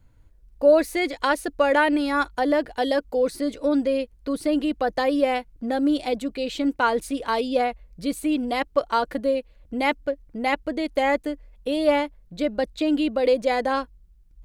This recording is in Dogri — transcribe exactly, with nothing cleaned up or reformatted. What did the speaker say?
कोर्सेज अस पढ़ा ने आं अलग अलग कोर्सेज होंदे तुसेंगी पता ई ऐ नमीं ऐजूकेशन पालसी आई ऐ जिस्सी नैप्प आखदे नैप्प नैप्प दे तैह्त एह् ऐ जे बच्चें गी बड़े जैदा